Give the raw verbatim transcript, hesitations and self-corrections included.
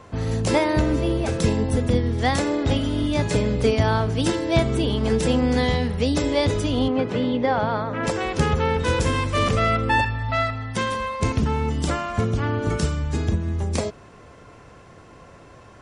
Vem vet inte du, vem vet inte jag. Vi vet ingenting nu, vi vet inget idag.